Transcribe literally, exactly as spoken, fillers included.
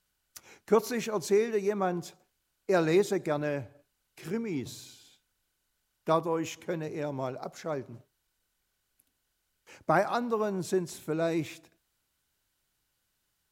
Kürzlich erzählte jemand, er lese gerne Krimis. Dadurch könne er mal abschalten. Bei anderen sind es vielleicht